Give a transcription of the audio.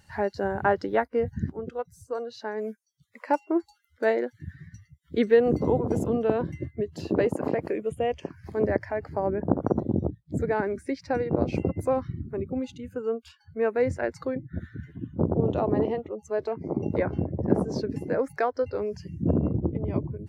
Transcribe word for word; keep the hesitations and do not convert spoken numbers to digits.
halt eine alte Jacke und trotz Sonnenschein eine Kappe, weil ich bin von oben bis unten mit weißen Flecken übersät von der Kalkfarbe. Sogar im Gesicht habe ich Spritzer, meine Gummistiefel sind mehr weiß als grün und auch meine Hände und so weiter. Ja, das ist schon ein bisschen ausgeartet und bin ja auch grün.